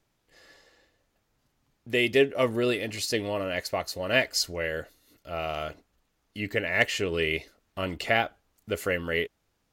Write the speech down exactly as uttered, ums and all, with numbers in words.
They did a really interesting one on Xbox One X where uh, you can actually uncap the frame rate